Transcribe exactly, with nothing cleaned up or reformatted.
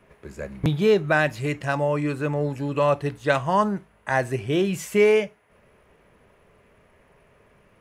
بزنیم. میگه وجه تمایز موجودات جهان از حیث